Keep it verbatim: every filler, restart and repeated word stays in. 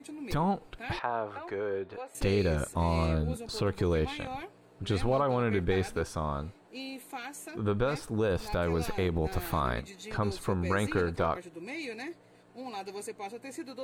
don't have good data on circulation, which is what I wanted to base this on. The best list I was able to find comes from ranker dot com.